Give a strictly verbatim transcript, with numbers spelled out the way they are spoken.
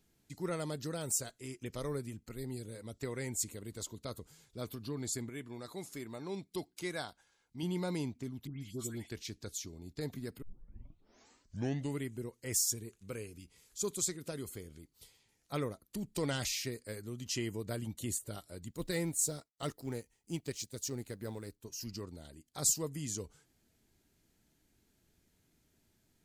Sicura la maggioranza, e le parole del premier Matteo Renzi che avrete ascoltato l'altro giorno sembrerebbero una conferma, non toccherà minimamente l'utilizzo delle intercettazioni. I tempi di approvazione non dovrebbero essere brevi. Sottosegretario Ferri, allora tutto nasce, eh, lo dicevo, dall'inchiesta eh, di Potenza, alcune intercettazioni che abbiamo letto sui giornali. A suo avviso